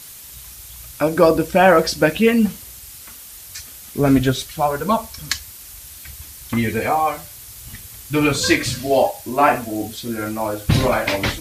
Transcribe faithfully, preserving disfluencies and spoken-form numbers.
I've got the Ferox back in. Let me just power them up. Here they are. Those are six watt light bulbs, so they're not as bright.